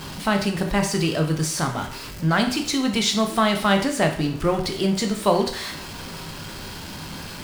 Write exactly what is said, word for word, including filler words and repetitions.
fighting capacity over the summer. ninety-two additional firefighters have been brought into the fold